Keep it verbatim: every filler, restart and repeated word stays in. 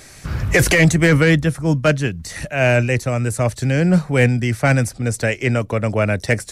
It's going to be a very difficult budget uh, later on this afternoon when the Finance Minister, Enoch Godongwana, texts